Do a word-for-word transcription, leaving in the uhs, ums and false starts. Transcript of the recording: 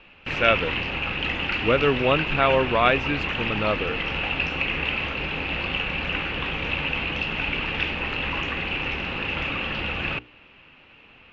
seven. Whether one power rises from another.